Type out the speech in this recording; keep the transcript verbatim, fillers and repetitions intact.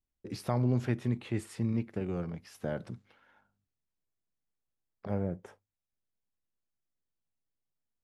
İstanbul'un fethini kesinlikle görmek isterdim. Evet.